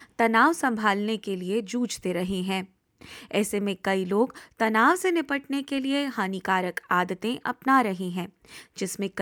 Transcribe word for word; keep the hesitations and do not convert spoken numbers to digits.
तनाव संभालने के लिए जूझते रहे हैं। ऐसे में कई लोग तनाव से निपटने के लिए हानिकारक आदतें अपना रहे हैं, जिसमें